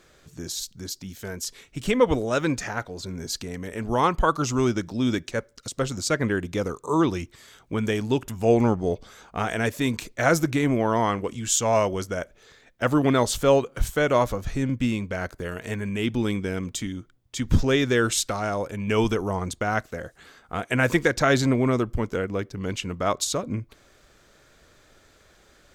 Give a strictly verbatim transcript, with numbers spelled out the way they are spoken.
this this defense. He came up with eleven tackles in this game, and Ron Parker's really the glue that kept, especially the secondary, together early when they looked vulnerable. Uh, and I think as the game wore on, what you saw was that everyone else felt, fed off of him being back there and enabling them to to play their style and know that Ron's back there. Uh, and I think that ties into one other point that I'd like to mention about Sutton.